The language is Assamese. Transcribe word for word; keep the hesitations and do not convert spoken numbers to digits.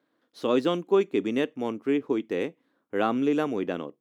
ছয়জনকৈ কেবিনেট মন্ত্ৰীৰ সৈতে ৰামলীলা মৈদানত